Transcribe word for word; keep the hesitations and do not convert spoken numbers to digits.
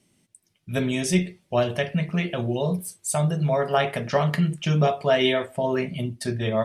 The music, while technically a waltz, sounded more like a drunken tuba player falling into the orchestra.